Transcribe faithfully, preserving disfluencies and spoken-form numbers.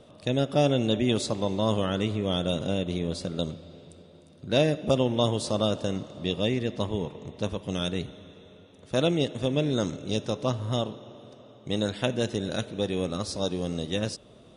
كما قال النبي صلى الله عليه وعلى آله وسلم: لا يقبل الله صلاة بغير طهور، متفق عليه. فلم ي... فمن لم يتطهر من الحدث الأكبر والأصغر والنجاسة